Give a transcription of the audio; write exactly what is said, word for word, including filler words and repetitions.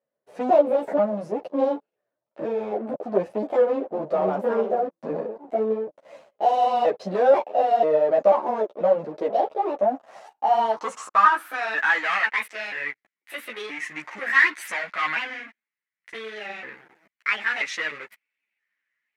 filles exercent en musique, mais euh, beaucoup de filles dans l'ensemble de... Euh, Puis là, euh, mettons, on, là, on est au Québec, là, mettons. Euh, Qu'est-ce qui se passe euh, ailleurs? Parce que, euh, tu sais, c'est des, c'est des courants qui sont quand même, tu sais, euh, à grande échelle, là.